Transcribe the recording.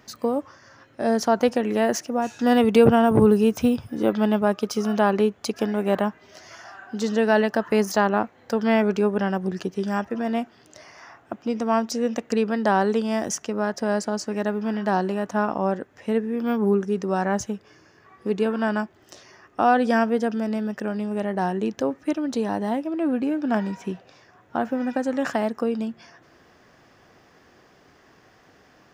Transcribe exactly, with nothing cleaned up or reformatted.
इसको सौते कर लिया। इसके बाद मैंने वीडियो बनाना भूल गई थी जब मैंने बाकी चीज़ें डाली, चिकन वगैरह, जिंजर गार्लिक का पेस्ट डाला, तो मैं वीडियो बनाना भूल गई थी। यहाँ पे मैंने अपनी तमाम चीज़ें तकरीबन डाल ली हैं। इसके बाद सोया सॉस वगैरह भी मैंने डाल लिया था और फिर भी मैं भूल गई दोबारा से वीडियो बनाना। और यहाँ पे जब मैंने मैकरोनी वगैरह डाल ली तो फिर मुझे याद आया कि मैंने वीडियो भी बनानी थी और फिर मैंने कहा चले खैर कोई नहीं।